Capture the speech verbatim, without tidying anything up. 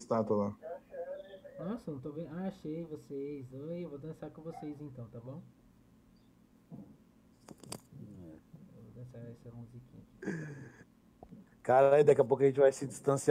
estátua lá. Nossa, não tô vendo. Ah, achei vocês. Oi, eu vou dançar com vocês então, tá bom? É. Eu vou dançar essa musiquinha aqui. Cara, daqui a pouco a gente vai se distanciar.